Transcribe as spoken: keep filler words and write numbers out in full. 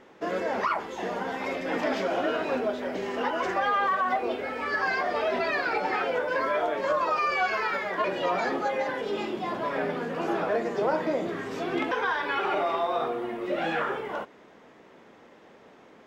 ¿Querés que te baje?